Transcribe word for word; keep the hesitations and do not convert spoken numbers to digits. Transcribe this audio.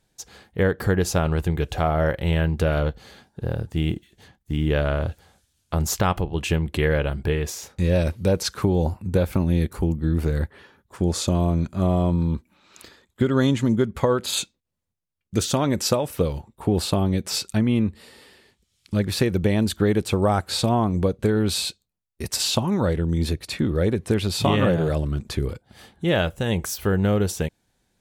Eric Curtis on rhythm guitar, and uh, uh, the the uh, unstoppable Jim Garrett on bass. Yeah, that's cool. Definitely a cool groove there. Cool song. Um, good arrangement, good parts. The song itself, though, cool song. It's, I mean, like you say, the band's great. It's a rock song, but there's, it's songwriter music too, right? It, there's a songwriter yeah. element to it. Yeah, thanks for noticing.